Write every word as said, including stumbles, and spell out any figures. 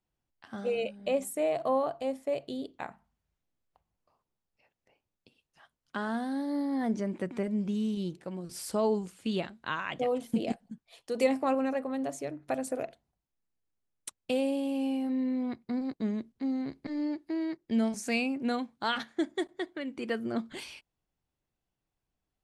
Eh, Ah, S O F I A. ah, ya te entendí, como Sofía. Ah, ya. Sofía. ¿Tú tienes como alguna recomendación para cerrar? Em, mm, mm, mm, mm, mm, no sé, no. Ah, mentiras, no.